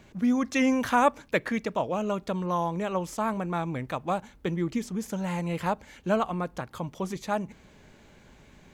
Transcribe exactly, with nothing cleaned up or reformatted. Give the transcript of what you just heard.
วิวจริงครับแต่คือจะบอกว่าเราจำลองเนี่ยเราสร้างมันมาเหมือนกับว่าเป็นวิวที่สวิตเซอร์แลนด์ไงครับแล้วเราเอามาจัดคอมโพสิชัน